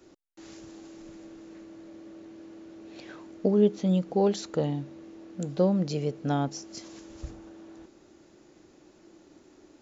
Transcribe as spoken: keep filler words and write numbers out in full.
улица никольская дом девятнадцать